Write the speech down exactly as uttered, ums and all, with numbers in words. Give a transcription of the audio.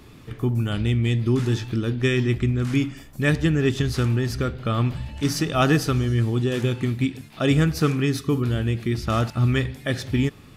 को बनाने में दो दशक लग गए, लेकिन अभी नेक्स्ट जनरेशन सबमरीन्स का काम इससे आधे समय में हो जाएगा, क्योंकि अरिहंत सबमरीन्स को बनाने के साथ हमें एक्सपीरियंस